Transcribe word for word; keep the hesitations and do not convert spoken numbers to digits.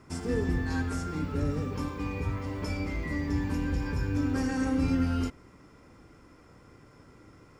Still not sleeping.